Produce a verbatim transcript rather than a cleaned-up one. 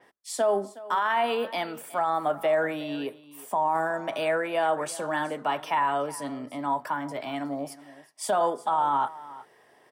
So I am from a very farm area. We're surrounded by cows and, and all kinds of animals. So uh,